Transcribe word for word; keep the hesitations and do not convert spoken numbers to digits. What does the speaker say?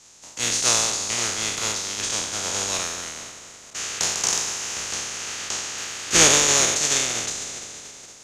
These, uh, newer vehicles, they don't have a whole lot of range.